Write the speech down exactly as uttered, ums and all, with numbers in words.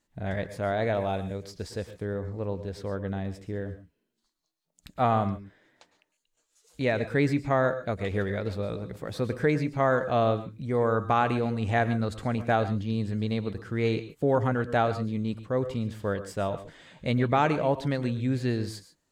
All right, sorry, I got a lot of notes to sift through, a little disorganized here. Um, yeah, the crazy part, okay, here we go, this is what I was looking for. So the crazy part of your body only having those twenty thousand genes and being able to create four hundred thousand unique proteins for itself, and your body ultimately uses